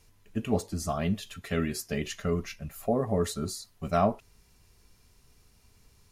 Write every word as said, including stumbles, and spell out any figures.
It was designed to carry a stagecoach and four horses without